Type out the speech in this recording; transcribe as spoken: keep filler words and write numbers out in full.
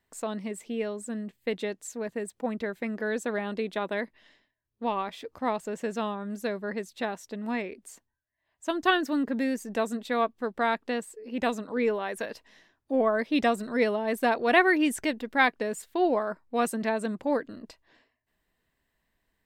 on his heels and fidgets with his pointer fingers around each other. Wash crosses his arms over his chest and waits. Sometimes when Caboose doesn't show up for practice, he doesn't realize it. Or he doesn't realize that whatever he skipped to practice for wasn't as important.